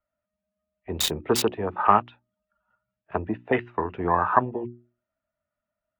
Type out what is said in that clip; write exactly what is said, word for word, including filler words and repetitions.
in simplicity of heart, and be faithful to your humble